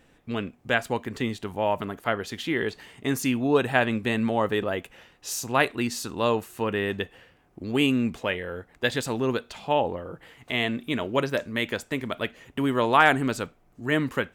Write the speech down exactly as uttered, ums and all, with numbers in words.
when basketball continues to evolve in like five or six years, N C Wood having been more of a like slightly slow-footed wing player that's just a little bit taller. And, you know, what does that make us think about? Like, do we rely on him as a rim pro-